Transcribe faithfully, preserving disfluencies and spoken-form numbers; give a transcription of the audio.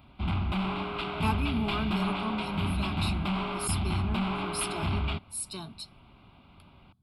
Abbey Moore Medical manufactured the spanner for studded stent.